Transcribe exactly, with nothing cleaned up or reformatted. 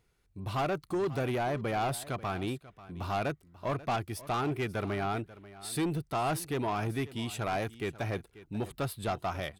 بھارت کو دریائے بیاس کا پانی بھارت اور پاکستان کے درمیان سندھ طاس کے معاہدے کی شرائط کے تحت مختص جاتا ہے۔